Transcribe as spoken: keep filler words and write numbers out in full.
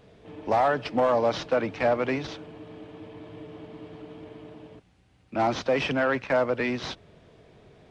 Large, more or less steady cavities. Non-stationary cavities.